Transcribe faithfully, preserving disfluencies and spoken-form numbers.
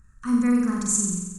I'm very glad to see you.